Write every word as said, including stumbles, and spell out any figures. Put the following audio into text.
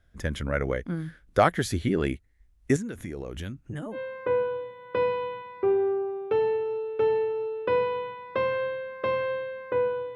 attention right away. Mm. Doctor Saheli isn't a theologian. No.